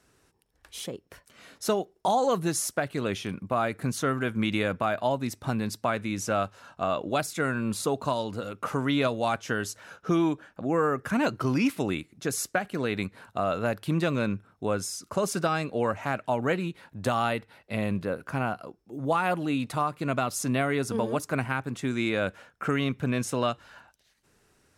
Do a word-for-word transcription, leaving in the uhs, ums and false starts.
shape. So all of this speculation by conservative media, by all these pundits, by these uh, uh, Western so-called uh, Korea watchers who were kind of gleefully just speculating uh, that Kim Jong-un was close to dying or had already died, and uh, kind of wildly talking about scenarios about mm-hmm. what's going to happen to the uh, Korean peninsula.